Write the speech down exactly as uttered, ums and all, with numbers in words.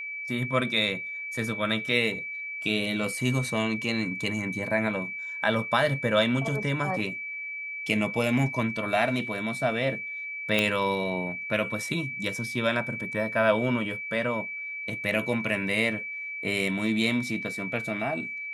Sí, porque se supone que, que los hijos son quienes, quienes entierran a los, a los padres, pero hay A muchos los temas padres. que, que no podemos controlar ni podemos saber. Pero, pero pues sí, y eso sí va en la perspectiva de cada uno. Yo espero, espero comprender eh, muy bien mi situación personal